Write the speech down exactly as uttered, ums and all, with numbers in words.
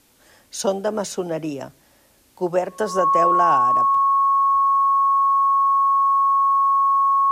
Són de maçoneria, cobertes de teula àrab.